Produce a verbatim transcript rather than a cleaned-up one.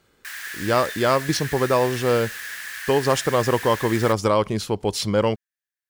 Ja, ja by som povedal, že to za štrnásť rokov, ako vyzerá zdravotníctvo pod Smerom,